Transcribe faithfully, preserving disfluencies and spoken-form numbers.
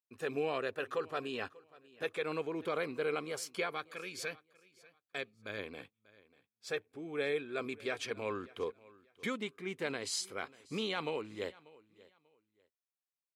Te muore per colpa mia, perché non ho voluto rendere la mia schiava a Crise? Ebbene, seppure ella mi piace molto, più di Clitenestra, mia moglie,